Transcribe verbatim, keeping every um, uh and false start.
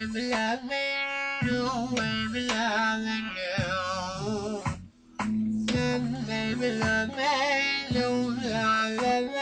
Baby, love me, don't love me.